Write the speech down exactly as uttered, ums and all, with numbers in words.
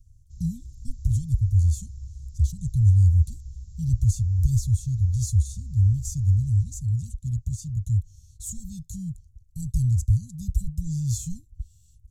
une ou plusieurs des propositions, sachant que, comme je l'ai évoqué, il est possible d'associer, de dissocier, de mixer, de mélanger. Ça veut dire qu'il est possible que soit vécu en termes d'expérience des propositions